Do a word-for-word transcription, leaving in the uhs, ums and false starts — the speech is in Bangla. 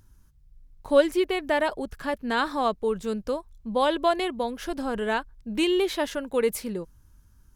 খলজিদের দ্বারা উৎখাত না হওয়া পর্যন্ত বলবনের বংশধররা দিল্লি শাসন করেছিল।